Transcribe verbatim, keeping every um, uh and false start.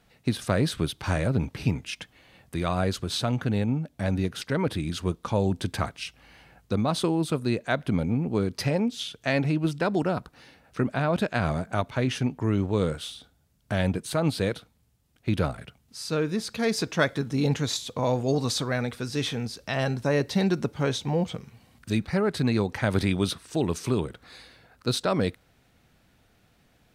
His face was pale and pinched. The eyes were sunken in, and the extremities were cold to touch. The muscles of the abdomen were tense, and he was doubled up. From hour to hour, our patient grew worse, and at sunset, he died. So this case attracted the interest of all the surrounding physicians, and they attended the post-mortem. The peritoneal cavity was full of fluid. The stomach